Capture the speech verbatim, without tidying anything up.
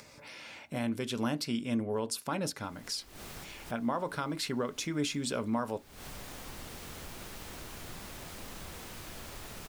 and vigilante in World's Finest Comics. At Marvel Comics, he wrote two issues of Marvel